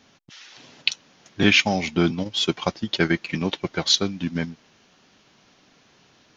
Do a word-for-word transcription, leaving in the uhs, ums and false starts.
L'échange de nom se pratique avec une autre personne du même.